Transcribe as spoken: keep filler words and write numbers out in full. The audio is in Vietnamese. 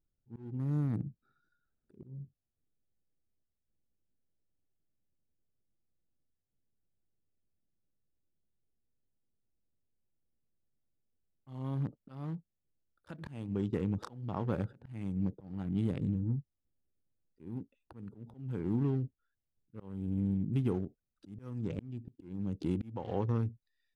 luôn á. Kiểu ờ, đó, khách hàng bị vậy mà không bảo vệ khách hàng mà còn làm như vậy nữa, kiểu mình cũng không hiểu luôn. Rồi ví dụ chỉ đơn giản như cái chuyện mà chị đi bộ thôi,